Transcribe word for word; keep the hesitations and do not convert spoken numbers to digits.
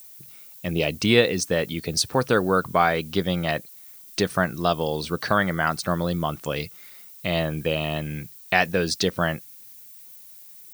And the idea is that you can support their work by giving at different levels, recurring amounts, normally monthly. And then at those different